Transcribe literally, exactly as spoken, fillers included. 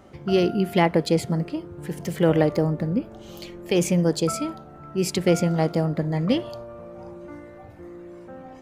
ఈ ఫ్లాట్ వచ్చేసి మనకి ఫిఫ్త్ ఫ్లోర్లో అయితే ఉంటుంది. ఫేసింగ్ వచ్చేసి ఈస్ట్ ఫేసింగ్లో అయితే ఉంటుందండి.